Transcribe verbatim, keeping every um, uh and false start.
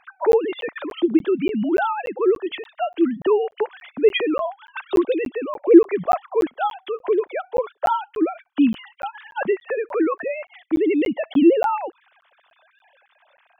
Colis subito di emulare quello che c'è stato il dopo, invece no, assolutamente no, quello che va ascoltato è quello che ha portato l'artista ad essere quello che è. Mi viene in mente Achille Lauro.